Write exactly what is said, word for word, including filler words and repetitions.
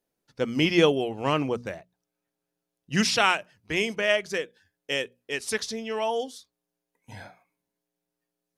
The media will run with that. You shot beanbags at at at sixteen-year-olds? Yeah.